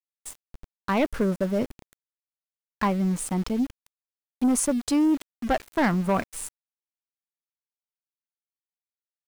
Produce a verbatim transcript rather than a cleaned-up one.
I approve of it, Ivan assented, in a subdued but firm voice.